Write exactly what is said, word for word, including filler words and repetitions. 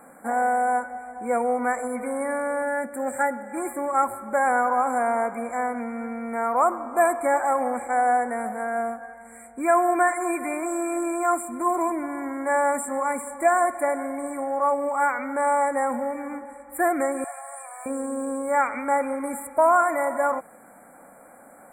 يومئذ تحدث أخبارها بأن ربك أوحى لها يومئذ يصدر الناس أشتاتا ليروا أعمالهم فمن يعمل مثقال ذرة